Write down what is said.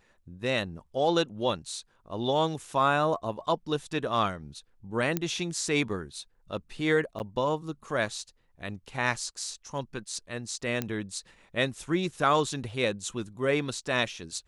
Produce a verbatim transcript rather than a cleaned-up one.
Then, all at once, a long file of uplifted arms, brandishing sabers, appeared above the crest, and casques, trumpets, and standards, and three thousand heads with gray mustaches